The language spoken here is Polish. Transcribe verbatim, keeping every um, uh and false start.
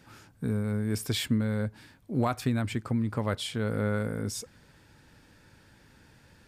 Jesteśmy, łatwiej nam się komunikować z